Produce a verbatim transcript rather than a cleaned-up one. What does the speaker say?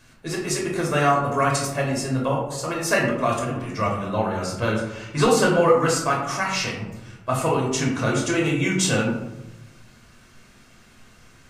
Is it, is it because they aren't the brightest pennies in the box? I mean, the same applies to anybody who's driving a lorry, I suppose. He's also more at risk by crashing, by following too close, doing a U-turn